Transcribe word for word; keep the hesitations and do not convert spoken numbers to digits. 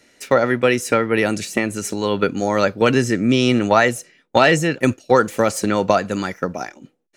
for everybody, so everybody understands this a little bit more? Like, what does it mean? Why is why is it important for us to know about the microbiome?